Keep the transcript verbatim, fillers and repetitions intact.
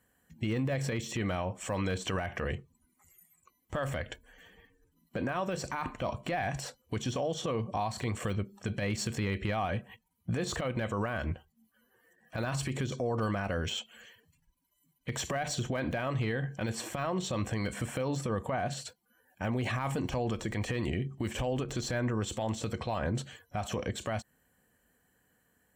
the index H T M L from this directory. Perfect. But now this app.get, which is also asking for the, the base of the A P I, this code never ran. And that's because order matters. Express has went down here and it's found something that fulfills the request, and we haven't told it to continue. We've told it to send a response to the client. That's what Express